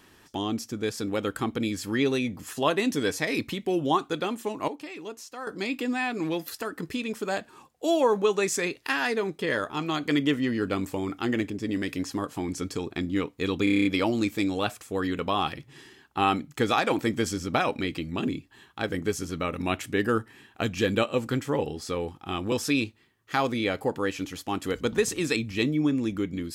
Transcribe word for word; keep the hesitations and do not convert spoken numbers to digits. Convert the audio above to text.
responds to this and whether companies really flood into this. Hey, people want the dumb phone. Okay, let's start making that and we'll start competing for that. Or will they say, I don't care. I'm not going to give you your dumb phone. I'm going to continue making smartphones until, and you'll, it'll be the only thing left for you to buy. Um, because I don't think this is about making money. I think this is about a much bigger agenda of control. So uh, we'll see how the uh, corporations respond to it. But this is a genuinely good news